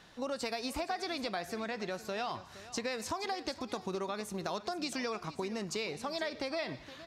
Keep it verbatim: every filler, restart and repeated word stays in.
으로 제가 이 세 가지를 이제 말씀을 해드렸어요. 지금 성일하이텍부터 보도록 하겠습니다. 어떤 기술력을 갖고 있는지. 성일하이텍은